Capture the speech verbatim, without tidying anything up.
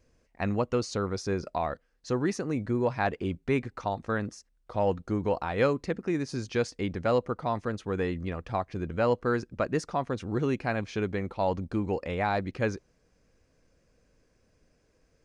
and what those services are. So recently, Google had a big conference called Google I O. Typically, this is just a developer conference where they, you know, talk to the developers, but this conference really kind of should have been called Google A I, because